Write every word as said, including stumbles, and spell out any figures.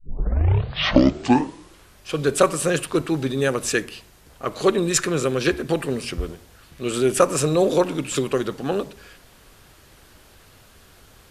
Защото? Защото децата са нещо, което обединяват всеки. Ако ходим да искаме за мъжете, по-трудно ще бъде. Но за децата са много хора, които са готови да помогнат.